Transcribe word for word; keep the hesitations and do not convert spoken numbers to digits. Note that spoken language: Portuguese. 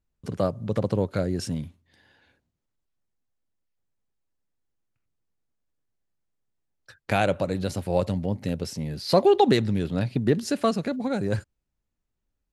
Botar, botar pra trocar aí assim. Cara, eu parei de dançar forró tem um bom tempo, assim. Só quando eu tô bêbado mesmo, né? Que bêbado você faz qualquer porcaria.